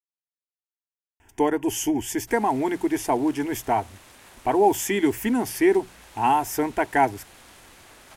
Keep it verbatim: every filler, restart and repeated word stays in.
Vitória do Sul, Sistema Único de Saúde no Estado. Para o auxílio financeiro à Santa Casa.